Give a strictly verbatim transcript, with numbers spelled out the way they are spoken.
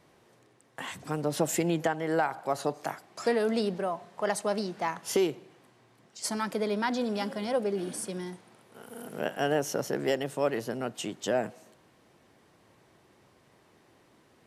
Quando sono finita nell'acqua, sott'acqua. Quello è un libro con la sua vita? Sì. Ci sono anche delle immagini in bianco e nero bellissime. Adesso se viene fuori, se no ciccia, eh.